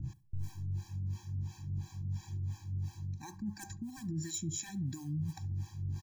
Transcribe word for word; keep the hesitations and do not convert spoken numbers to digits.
Окна к холоду защищать дом.